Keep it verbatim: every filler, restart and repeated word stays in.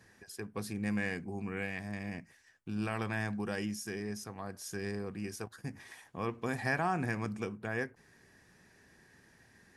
जैसे पसीने में घूम रहे हैं, लड़ रहे हैं बुराई से, समाज से, और ये सब और प- हैरान है मतलब नायक।